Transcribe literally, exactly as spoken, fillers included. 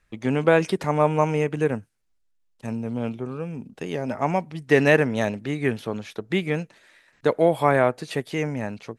Günü belki tamamlamayabilirim. Kendimi öldürürüm de yani, ama bir denerim yani, bir gün sonuçta. Bir gün de o hayatı çekeyim yani. Çok